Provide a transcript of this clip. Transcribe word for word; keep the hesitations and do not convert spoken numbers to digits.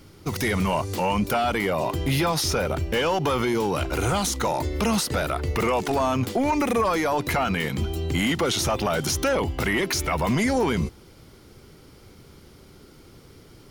Produktiem no Ontario, Josera, Elba Ville, Rasko, Prospera, Proplan un Royal Canin. Īpašas atlaides tev, prieks tavam mīlulim!